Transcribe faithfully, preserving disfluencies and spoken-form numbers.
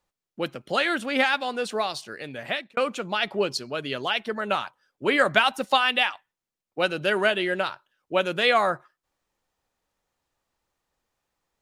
with the players we have on this roster and the head coach of Mike Woodson, whether you like him or not, we are about to find out whether they're ready or not, whether they are